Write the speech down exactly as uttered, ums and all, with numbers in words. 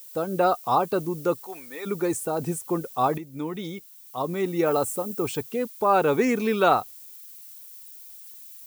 ತಂಡ ಆಟದುದ್ದಕ್ಕೂ ಮೇಲುಗೈ ಸಾಧಿಸ್ಕೊಂಡ್ ಆಡಿದ್ನೋಡಿ ಅಮೇಲಿಯಾಳ ಸಂತೋಷಕ್ಕೆ ಪಾರವೇ ಇರ್ಲಿಲ್ಲ.